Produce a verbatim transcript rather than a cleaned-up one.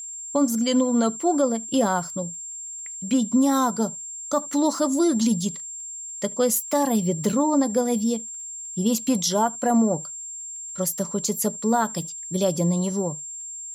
Он взглянул на пугало и ахнул. «Бедняга, как плохо выглядит! Такое старое ведро на голове, и весь пиджак промок. Просто хочется плакать, глядя на него».